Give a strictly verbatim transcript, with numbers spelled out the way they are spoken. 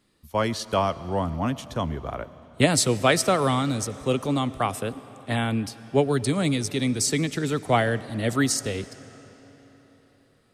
Vice dot run. Why don't you tell me about it? Yeah, so Vice dot run is a political nonprofit, and what we're doing is getting the signatures required in every state